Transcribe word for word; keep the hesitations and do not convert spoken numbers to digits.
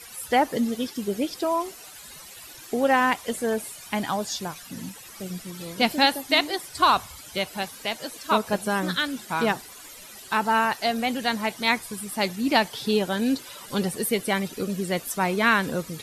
Step in die richtige Richtung oder ist es ein Ausschlachten? So. Der First Step ist top. Der First Step ist top. Das ist ein Anfang. Ja. Aber ähm, wenn du dann halt merkst, es ist halt wiederkehrend und das ist jetzt ja nicht irgendwie seit zwei Jahren irgendwie